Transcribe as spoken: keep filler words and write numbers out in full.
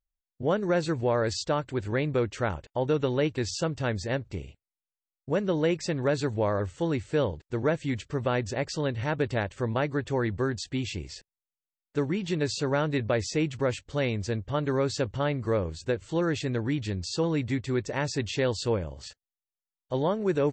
One reservoir is stocked with rainbow trout, although the lake is sometimes empty. When the lakes and reservoir are fully filled, the refuge provides excellent habitat for migratory bird species. The region is surrounded by sagebrush plains and ponderosa pine groves that flourish in the region solely due to its acid shale soils. Along with over